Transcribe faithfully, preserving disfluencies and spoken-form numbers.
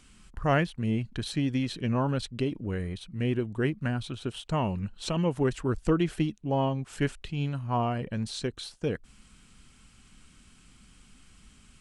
surprised me to see these enormous gateways made of great masses of stone, some of which were thirty feet long, fifteen high, and six thick.